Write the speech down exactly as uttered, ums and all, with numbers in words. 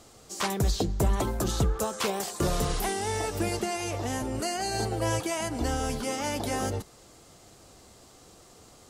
Everyday 나는 나의 너의 곁